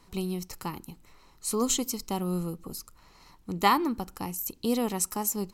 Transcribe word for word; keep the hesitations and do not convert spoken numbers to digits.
в тканях. Слушайте второй выпуск. В данном подкасте Ира рассказывает